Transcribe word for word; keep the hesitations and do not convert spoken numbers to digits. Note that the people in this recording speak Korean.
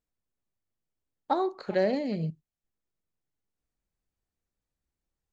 아, 그래.